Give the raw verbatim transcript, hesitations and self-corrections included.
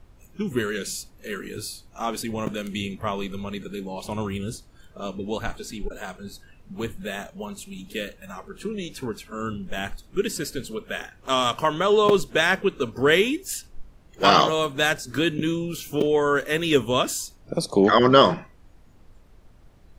through various areas. Obviously, one of them being probably the money that they lost on arenas, uh, but we'll have to see what happens with that once we get an opportunity to return back. Good assistance with that. Uh, Carmelo's back with the braids. Wow. I don't know if that's good news for any of us. That's cool. I don't know.